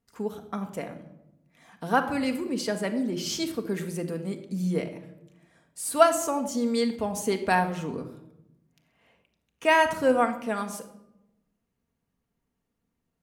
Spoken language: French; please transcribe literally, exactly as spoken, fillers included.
discours interne. Rappelez-vous, mes chers amis, les chiffres que je vous ai donnés hier. soixante-dix mille pensées par jour. quatre-vingt-quinze